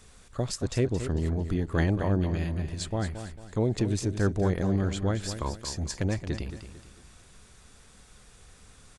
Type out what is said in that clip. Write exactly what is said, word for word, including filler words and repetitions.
Across the table from you will be a Grand Army man and his wife, going to visit their boy Elmer's wife's folks in Schenectady.